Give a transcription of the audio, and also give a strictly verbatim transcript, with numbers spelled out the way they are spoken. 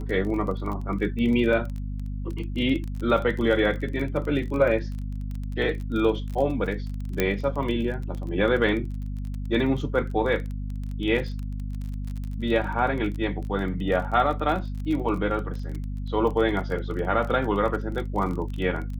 que es una persona bastante tímida. Y la peculiaridad que tiene esta película es que los hombres de esa familia, la familia de Ben, tienen un superpoder, y es viajar en el tiempo. Pueden viajar atrás y volver al presente. Solo pueden hacer eso, viajar atrás y volver al presente cuando quieran.